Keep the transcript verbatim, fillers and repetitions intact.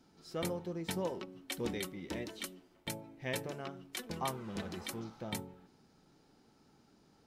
Sa Lotto result, today P H, heto na ang mga resulta.